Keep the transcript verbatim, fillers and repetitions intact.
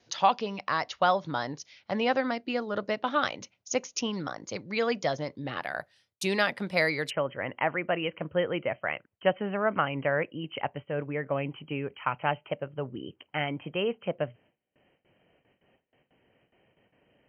talking at twelve months and the other might be a little bit behind, sixteen months. It really doesn't matter. Do not compare your children. Everybody is completely different. Just as a reminder, each episode we are going to do Tata's tip of the week. And today's tip of